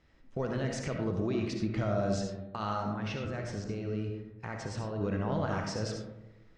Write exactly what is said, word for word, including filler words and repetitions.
for the next couple of weeks because uh, my shows Access Daily, Access Hollywood, and All Access